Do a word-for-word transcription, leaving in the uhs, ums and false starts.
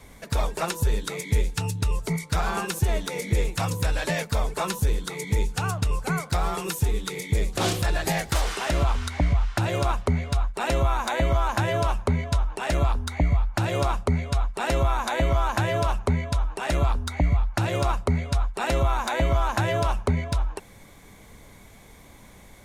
Come, come, silly. Come, silly. Come, salale. Come, come, silly. Come, silly. Come, salale. Come, aywa, aywa, aywa, aywa, aywa, aywa, aywa, aywa, aywa, aywa, aywa, aywa, aywa, aywa, aywa.